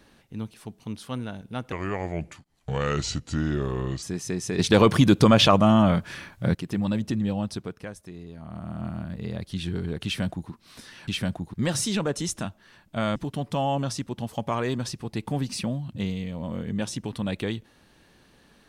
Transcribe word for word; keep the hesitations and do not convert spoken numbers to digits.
Et donc, il faut prendre soin de la, l'intérieur avant tout. Ouais, c'était... Euh... C'est, c'est, c'est... Je l'ai repris de Thomas Chardin, euh, euh, qui était mon invité numéro un de ce podcast et, euh, et à, qui je, à qui je fais un coucou. Qui je fais un coucou. Merci Jean-Baptiste euh, pour ton temps, merci pour ton franc-parler, merci pour tes convictions et, euh, et merci pour ton accueil.